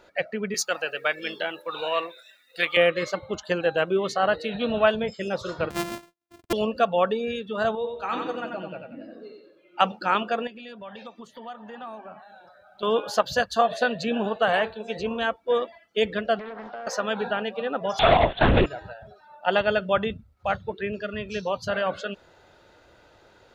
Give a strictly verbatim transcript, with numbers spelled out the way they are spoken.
Activities करते थे, badminton, football, cricket, ये सब कुछ खेलते थे। अभी वो सारा चीज़ भी मोबाइल में खेलना शुरू कर दिया, तो उनका बॉडी जो है वो काम करना कम कर दिया है। अब काम करने के लिए बॉडी को कुछ तो वर्क देना होगा, तो सबसे अच्छा ऑप्शन जिम होता है, क्योंकि जिम में आपको एक घंटा डेढ़ घंटा समय बिताने के लिए ना बहुत सारा ऑप्शन मिल जाता है। अलग अलग बॉडी पार्ट को ट्रेन करने के लिए बहुत सारे ऑप्शन